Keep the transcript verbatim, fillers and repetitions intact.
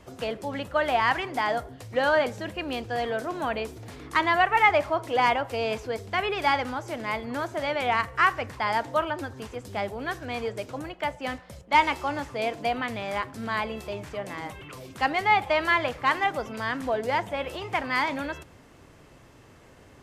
que el público le ha brindado luego del surgimiento de los rumores, Ana Bárbara dejó claro que su estabilidad emocional no se deberá afectada por las noticias que algunos medios de comunicación dan a conocer de manera malintencionada. Cambiando de tema, Alejandra Guzmán volvió a ser internada en un hospital